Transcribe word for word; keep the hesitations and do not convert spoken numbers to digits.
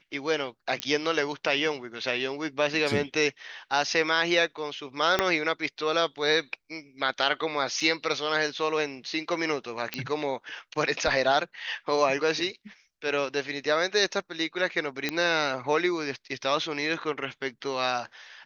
Y bueno, ¿a quién no le gusta John Wick? O sea, John Wick Sí, básicamente hace magia con sus manos y una pistola puede mm, matar como a cien personas él solo en cinco minutos, aquí como por exagerar o algo así. Pero definitivamente estas películas que nos brinda Hollywood y Estados Unidos con respecto a